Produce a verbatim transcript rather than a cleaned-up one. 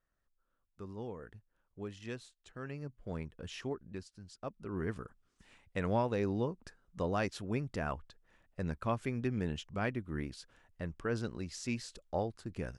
The Lord was just turning a point a short distance up the river, and while they looked, the lights winked out, and the coughing diminished by degrees, and presently ceased altogether.